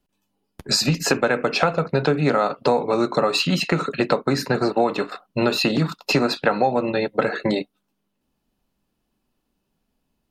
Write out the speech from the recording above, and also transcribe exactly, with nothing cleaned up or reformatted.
Звідси бере початок недовіра до великоросійських літописних зводів, носіїв цілеспрямованої брехні.